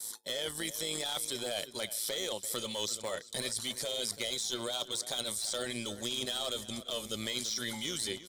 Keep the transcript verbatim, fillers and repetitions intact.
everything after that like failed for the most part, and it's because gangster rap was kind of starting to wean out of the of the mainstream music.